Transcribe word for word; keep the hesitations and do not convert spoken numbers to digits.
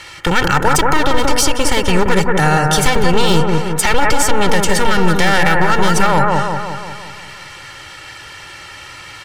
또한 아버지 뻘 도는 택시기사에게 욕을 했다. 기사님이 잘못했습니다. 죄송합니다. 라고 하면서